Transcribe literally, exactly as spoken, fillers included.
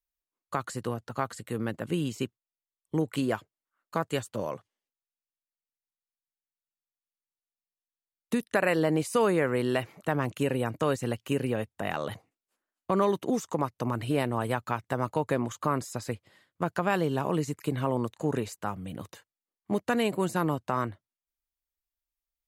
kaksituhattakaksikymmentäviisi. Lukija Katja Stoll. Tyttärelleni Sawyerille, tämän kirjan toiselle kirjoittajalle. On ollut uskomattoman hienoa jakaa tämä kokemus kanssasi, vaikka välillä olisitkin halunnut kuristaa minut. Mutta niin kuin sanotaan,